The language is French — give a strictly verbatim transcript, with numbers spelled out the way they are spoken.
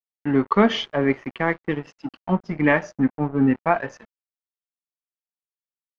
Le coche avec ses caractéristiques anti-glace ne convenait pas à cette.